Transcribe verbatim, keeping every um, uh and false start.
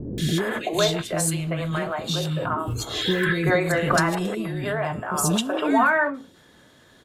wish and say in my language. Um, very, very glad to be here, and um, such a warm